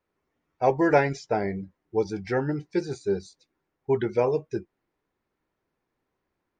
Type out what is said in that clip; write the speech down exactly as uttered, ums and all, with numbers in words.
Albert Einstein was a German physicist who developed the